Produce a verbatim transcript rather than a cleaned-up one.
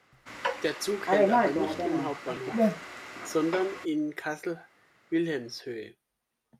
Der Zug hält aber nicht im Hauptbahnhof, sondern in Kassel-Wilhelmshöhe.